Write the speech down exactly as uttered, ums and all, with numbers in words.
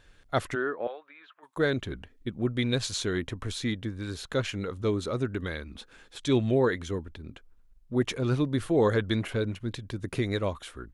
After all these were granted, it would be necessary to proceed to the discussion of those other demands, still more exorbitant, which a little before had been transmitted to the king at Oxford.